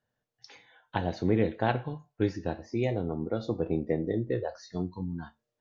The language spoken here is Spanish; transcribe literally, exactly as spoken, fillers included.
Al asumir el cargo, Luis García lo nombró Superintendente de Acción Comunal.